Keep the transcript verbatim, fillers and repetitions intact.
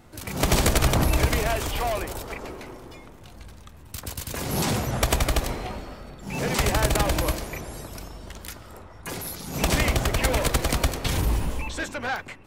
Enemy has Charlie. Enemy has Alpha. C secure. System hack.